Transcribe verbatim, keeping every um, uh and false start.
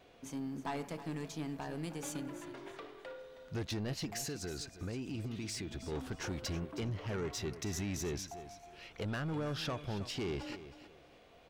in biotechnology and biomedicine. The genetic scissors may even be suitable for treating inherited diseases. Emmanuelle Charpentier